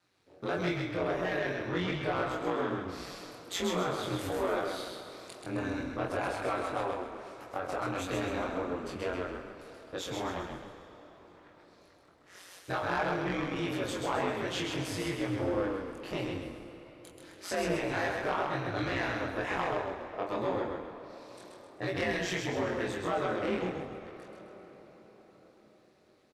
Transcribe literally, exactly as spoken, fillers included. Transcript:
Let me go ahead and read God's words to us and for us, and then let's ask God's help uh, to understand that word together this morning. Now Adam knew Eve his wife, and she conceived and bore Cain, saying, I have gotten a man of the help of the Lord. And again she bore his brother Abel.